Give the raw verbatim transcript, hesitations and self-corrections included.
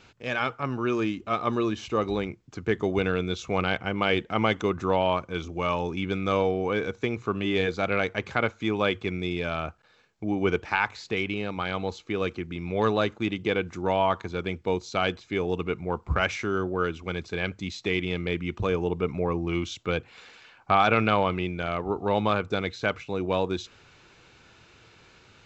And I, I'm really, I'm really struggling to pick a winner in this one. I, I might, I might go draw as well. Even though a thing for me is, I don't, I, I kind of feel like in the, uh, with a packed stadium, I almost feel like it'd be more likely to get a draw because I think both sides feel a little bit more pressure. Whereas when it's an empty stadium, maybe you play a little bit more loose. But uh, I don't know. I mean, uh, Roma have done exceptionally well this